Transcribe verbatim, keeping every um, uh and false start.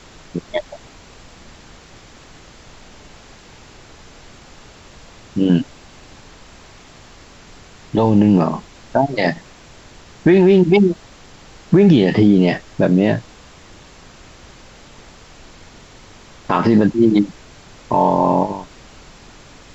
อืมโลนึงเหรอได้เนี่ยวิ่งวิ่งวิ่งวิ่งกี่นาทีเนี่ยแบบเนี้ยสามสิบนาทีอ๋อ